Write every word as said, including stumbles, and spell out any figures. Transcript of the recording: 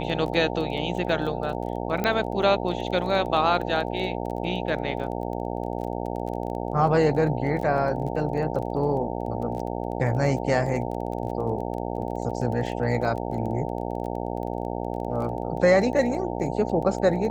Mission हो गया तो यहीं से कर लूँगा, वरना मैं पूरा कोशिश करूँगा बाहर जाके ही करने का। हाँ भाई, अगर गेट आ, निकल गया तब तो मतलब कहना ही क्या है, तो सबसे बेस्ट रहेगा आपके लिए। और तैयारी करिए, देखिए, फोकस करिए।